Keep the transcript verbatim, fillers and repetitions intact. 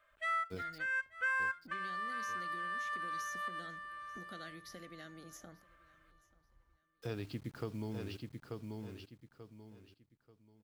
Evet. Yani dünyanın neresinde görülmüş ki böyle sıfırdan bu kadar yükselebilen bir insan? Hele ki bir kadın olmayacak. Hele ki bir kadın olmayacak. Hele ki bir kadın olmayacak.